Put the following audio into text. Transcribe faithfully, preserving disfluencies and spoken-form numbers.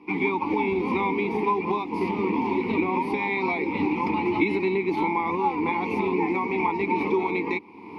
Queens, know me, Slow Bucks, you know what I'm saying? Like, these are the niggas from my hood, man. I see, you know what I mean, my niggas doing it. They